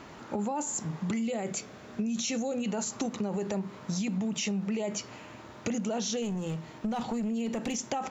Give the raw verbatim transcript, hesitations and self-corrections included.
У вас, блядь, ничего не доступно в этом ебучем, блядь, предложении. Нахуй мне эта приставка